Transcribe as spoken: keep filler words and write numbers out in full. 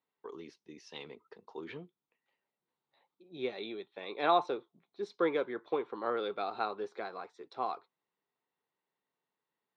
or at least the same conclusion. Yeah, you would think. And also, just bring up your point from earlier about how this guy likes to talk.